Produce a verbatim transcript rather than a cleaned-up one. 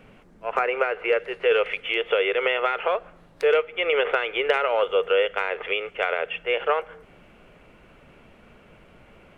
آخرین وضعیت ترافیکی سایر محورها: ترافیک نیمه سنگین در آزادراه قزوین کرج تهران